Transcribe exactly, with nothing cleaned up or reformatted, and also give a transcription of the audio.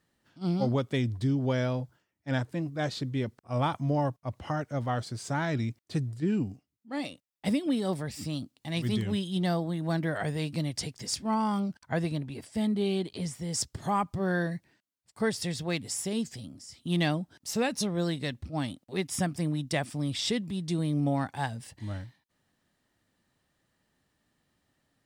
mm-hmm. or what they do well. And I think that should be a, a lot more a part of our society to do. Right. I think we overthink. And I we think do. we, you know, we wonder, are they going to take this wrong? Are they going to be offended? Is this proper? Of course, there's a way to say things, you know? So that's a really good point. It's something we definitely should be doing more of. Right.